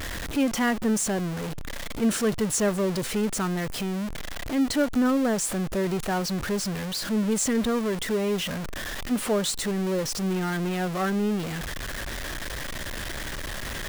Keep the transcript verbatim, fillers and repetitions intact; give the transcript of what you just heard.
He attacked them suddenly, inflicted several defeats on their king, and took no less than thirty thousand prisoners, whom he sent over to Asia, and forced to enlist in the army of Armenia.